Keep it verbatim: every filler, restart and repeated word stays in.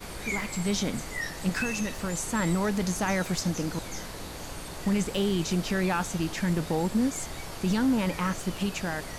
He lacked vision, encouragement for his son, nor the desire for something great. When his age and curiosity turned to boldness, the young man asked the patriarch